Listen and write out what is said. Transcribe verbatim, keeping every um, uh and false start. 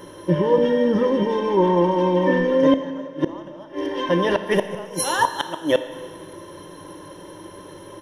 Hình như là cái